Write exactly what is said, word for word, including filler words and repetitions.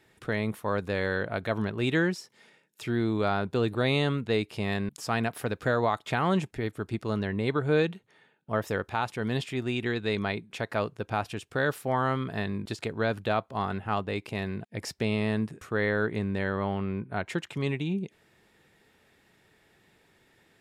praying for their uh, government leaders. Through uh, Billy Graham, they can sign up for the Prayer Walk Challenge, pray for people in their neighborhood. Or if they're a pastor or ministry leader, they might check out the Pastor's Prayer Forum and just get revved up on how they can expand prayer in their own uh, church community.